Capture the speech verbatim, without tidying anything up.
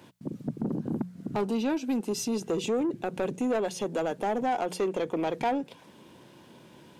El dijous vint-i-sis de juny, a partir de les set de la tarda, el Centre Comarcal